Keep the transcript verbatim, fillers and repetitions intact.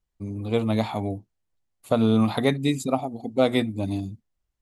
من غير نجاح ابوه. فالحاجات دي صراحة بحبها جدا يعني.